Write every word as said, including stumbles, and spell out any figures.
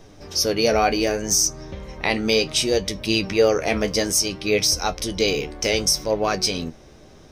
So dear audience, and make sure to keep your emergency kits up to date. Thanks for watching.